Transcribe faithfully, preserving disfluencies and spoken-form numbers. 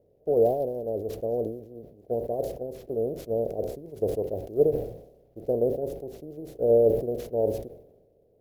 apoiar, né, na gestão ali de, de contatos com os clientes, né, ativos da sua carteira e também com os possíveis é, clientes novos que